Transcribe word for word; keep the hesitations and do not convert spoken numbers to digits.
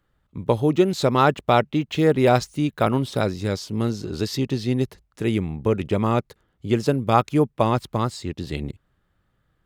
بہوجن سماج پارٹی چھےٚ رِیاستی قونوٗن سازی ہس منٛز زٕ سیٹہٕ زیٖنِتھ ترٛیٚیِم بٔڑ جماعت، ییٚلہِ زن باقٕیو پانٛژھ پانٛژھ سیٹہٕ زینہِ۔